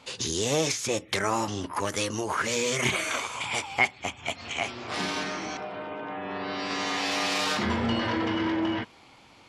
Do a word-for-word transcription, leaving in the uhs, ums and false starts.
Y ese tronco de mujer.